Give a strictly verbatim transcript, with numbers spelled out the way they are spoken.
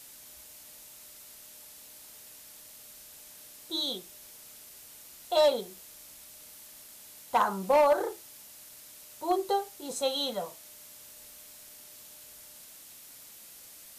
Y el tambor, punto y seguido.